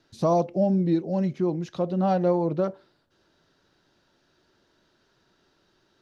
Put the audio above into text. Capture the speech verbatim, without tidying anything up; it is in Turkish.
Saat on bir on iki olmuş. Kadın hala orada